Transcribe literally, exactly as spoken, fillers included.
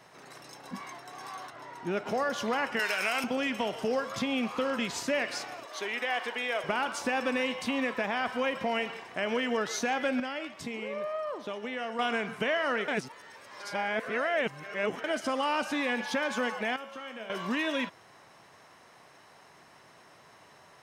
The course record, an unbelievable fourteen thirty-six. So you'd have to be about seven eighteen at the halfway point, and we were seven nineteen. Woo! So we are running very good. Selassie and Chesrick now trying to really